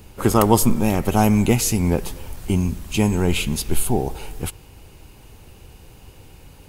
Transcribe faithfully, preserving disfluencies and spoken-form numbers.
Because I wasn't there, but I'm guessing that in generations before, if